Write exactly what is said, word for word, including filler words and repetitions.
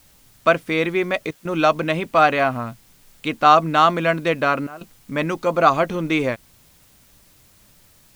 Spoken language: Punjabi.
ਪਰ ਫਿਰ ਵੀ ਮੈਂ ਇਸਨੂੰ ਲੱਭ ਨਹੀਂ ਪਾ ਰਿਹਾ ਹਾਂ। ਕਿਤਾਬ ਨਾ ਮਿਲਣ ਦੇ ਡਰ ਨਾਲ ਮੈਨੂੰ ਘਬਰਾਹਟ ਹੁੰਦੀ ਹੈ।